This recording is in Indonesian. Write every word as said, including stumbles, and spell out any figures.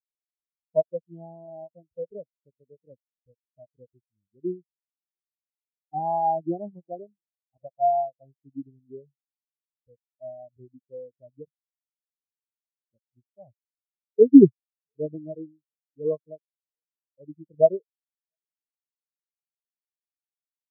podcastnya Fans Patriot, Patriot, Patriotisme. Jadi uh, gimana menurut kalian? Apakah kalian setuju dengan gue? Uh, Brady ke Chargers? Bisa. Setuju. Udah dengerin Yellow Flag edisi terbaru?